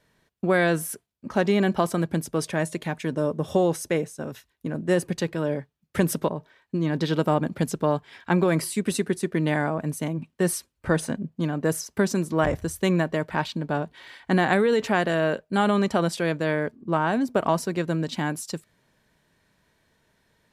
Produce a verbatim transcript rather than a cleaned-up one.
Whereas Claudine and Pulse on the Principles tries to capture the the whole space of, you know, this particular principle, you know, digital development principle. I'm going super, super, super narrow and saying this person, you know, this person's life, this thing that they're passionate about. And I really try to not only tell the story of their lives, but also give them the chance to